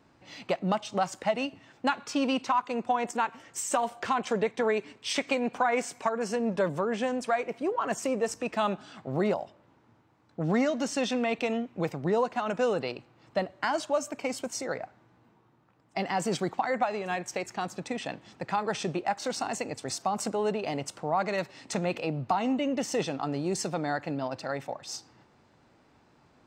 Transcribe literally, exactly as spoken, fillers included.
get much less petty. Not T V talking points, not self-contradictory chicken price partisan diversions, right? If you want to see this become real, real decision-making with real accountability, then as was the case with Syria, and as is required by the United States Constitution, the Congress should be exercising its responsibility and its prerogative to make a binding decision on the use of American military force.